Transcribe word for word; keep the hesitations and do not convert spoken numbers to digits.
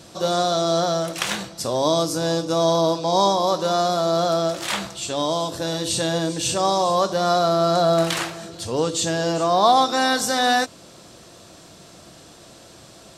تازه داماده شاخ شمشاده تو چراغ زد